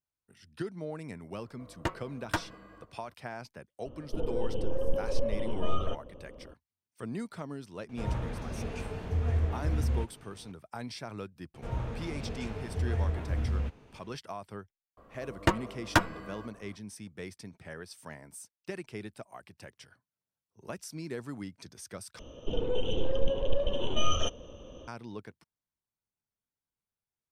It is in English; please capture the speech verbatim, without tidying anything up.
Good morning and welcome to Comme d'Archi, the podcast that opens the doors to the fascinating world of architecture. For newcomers, let me introduce myself. I'm the spokesperson of Anne-Charlotte Despont, P H D in History of Architecture, published author, head of a communication and development agency based in Paris, France, dedicated to architecture. Let's meet every week to discuss how to look at